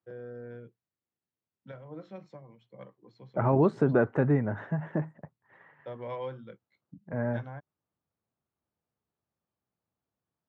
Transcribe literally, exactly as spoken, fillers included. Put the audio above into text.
آآ لأ، هو ده سؤال صعب مش هتعرفه، بس هو سؤال أهو بُص بيبقى بسيط. ابتدينا. طَب أقول لك، آه. أنا ع